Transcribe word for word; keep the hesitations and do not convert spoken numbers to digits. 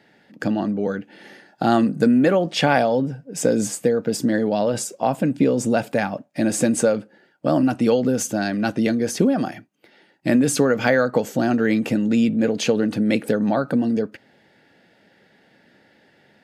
come on board. Um, the middle child, says therapist Mary Wallace, often feels left out in a sense of, well, I'm not the oldest, I'm not the youngest, who am I? And this sort of hierarchical floundering can lead middle children to make their mark among their